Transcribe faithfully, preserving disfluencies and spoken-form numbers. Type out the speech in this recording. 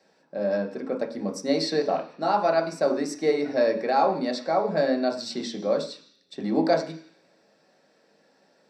E, tylko taki mocniejszy. Tak. No a w Arabii Saudyjskiej e, grał, mieszkał e, nasz dzisiejszy gość, czyli Łukasz Gi-